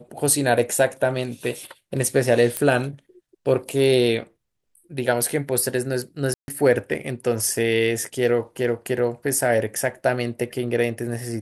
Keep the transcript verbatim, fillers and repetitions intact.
cocinar exactamente, en especial el flan, porque digamos que en postres no es, no es muy fuerte, entonces quiero, quiero, quiero pues saber exactamente qué ingredientes necesito